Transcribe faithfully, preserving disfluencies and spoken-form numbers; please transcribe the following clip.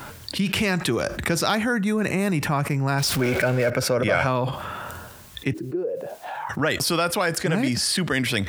He can't do it because I heard you and Annie talking last week on the episode about yeah. how it's good. Right. So that's why it's going right? to be super interesting.